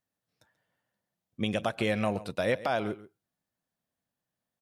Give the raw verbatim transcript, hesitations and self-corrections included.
Minkä takia en ollut tätä epäily,